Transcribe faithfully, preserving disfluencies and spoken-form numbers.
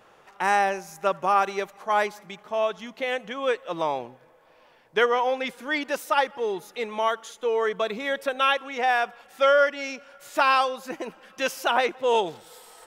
as the body of Christ because you can't do it alone. There were only three disciples in Mark's story, but here tonight we have thirty thousand disciples.